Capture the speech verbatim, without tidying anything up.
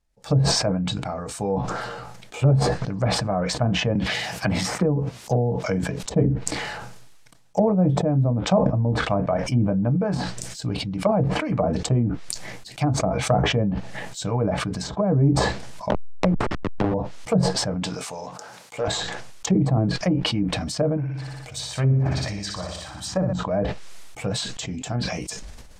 plus seven to the power of four, plus the rest of our expansion, and it's still all over two. All of those terms on the top are multiplied by even numbers, so we can divide three by the two to cancel out the fraction, so we're left with the square root of eight to the four plus seven to the four plus two times eight cubed times seven plus three times eight squared times seven squared plus two times eight.